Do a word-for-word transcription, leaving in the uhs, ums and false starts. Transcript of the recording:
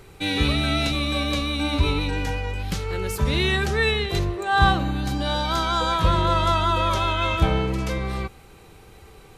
And the spirit grows numb.